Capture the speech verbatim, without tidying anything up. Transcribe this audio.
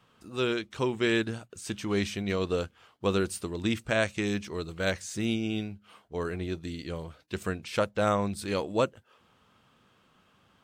the COVID situation, you know, the whether it's the relief package or the vaccine or any of the, you know, different shutdowns, you know, what